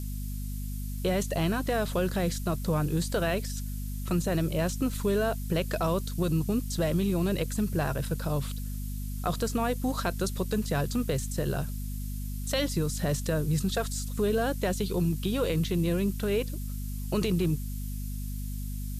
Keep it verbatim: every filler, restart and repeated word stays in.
Er ist einer der erfolgreichsten Autoren Österreichs. Von seinem ersten Thriller Blackout wurden rund zwei Millionen Exemplare verkauft. Auch das neue Buch hat das Potenzial zum Bestseller. Celsius heißt der Wissenschaftsthriller, der sich um Geoengineering dreht und in dem